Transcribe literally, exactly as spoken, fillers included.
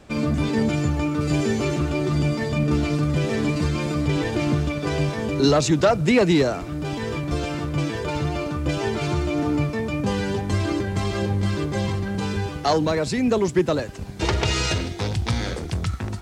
La ciutat dia a dia. El magazín de l'Hospitalet.